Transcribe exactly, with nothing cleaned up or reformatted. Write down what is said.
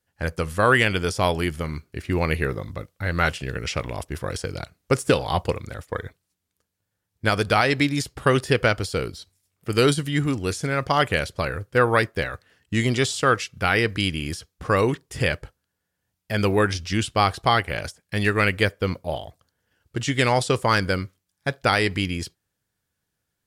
And at the very end of this, I'll leave them if you want to hear them, but I imagine you're going to shut it off before I say that. But still, I'll put them there for you. Now, the diabetes pro tip episodes. For those of you who listen in a podcast player, they're right there. You can just search diabetes pro tip and the words Juicebox podcast, and you're going to get them all. But you can also find them at diabetes.